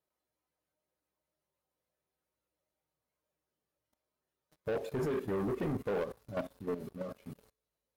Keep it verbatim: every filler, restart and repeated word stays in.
"What is it you're looking for?" asked the old merchant.